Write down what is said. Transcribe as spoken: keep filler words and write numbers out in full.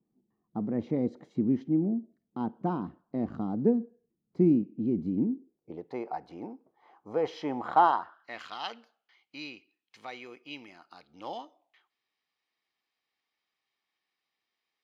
обращаясь к Всевышнему, «Ата эхад», «ты един», или «ты один», «вешимха эхад», и «твое имя одно»,